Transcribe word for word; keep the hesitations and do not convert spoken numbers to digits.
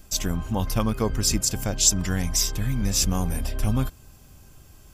While Tomoko proceeds to fetch some drinks. During this moment, Tomoko